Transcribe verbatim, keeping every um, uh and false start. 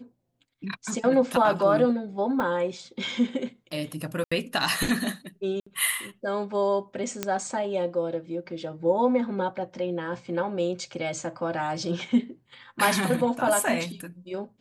Se eu não for Tá agora, eu bom. não vou mais. É, tem que aproveitar. Então, vou precisar sair agora, viu? Que eu já vou me arrumar para treinar, finalmente criar essa coragem. Mas foi bom Tá falar contigo, certo. viu?